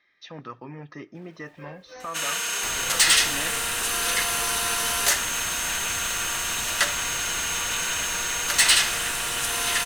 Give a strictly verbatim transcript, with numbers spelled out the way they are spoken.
De remonter immédiatement Saint-Dain à Pépinière.